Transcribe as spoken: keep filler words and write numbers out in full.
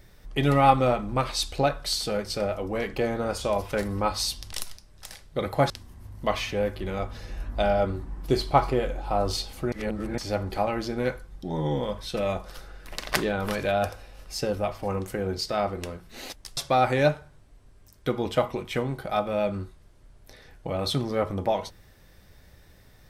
Inner Armour Massplex, so it's a, a weight gainer sort of thing. Mass, got a question, mass shake, you know. Um, this packet has three hundred eighty-seven calories in it. Whoa, so yeah, I might uh, save that for when I'm feeling starving. Like, bar here, double chocolate chunk. I've um, well, as soon as I open the box,